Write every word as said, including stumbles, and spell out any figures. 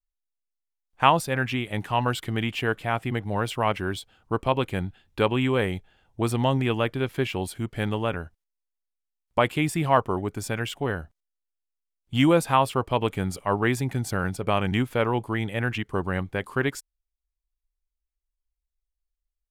House Energy and Commerce Committee Chair Cathy McMorris Rodgers, Republican, W A, was among the elected officials who penned the letter. By Casey Harper with the Center Square. U S House Republicans are raising concerns about a new federal green energy program that critics